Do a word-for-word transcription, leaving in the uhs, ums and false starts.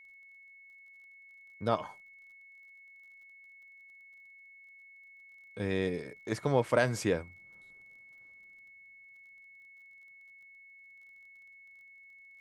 No, eh, es como Francia.